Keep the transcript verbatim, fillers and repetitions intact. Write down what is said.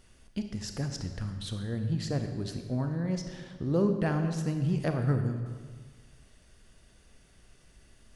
It disgusted Tom Sawyer, and he said it was the orneriest, low-downest thing he ever heard of.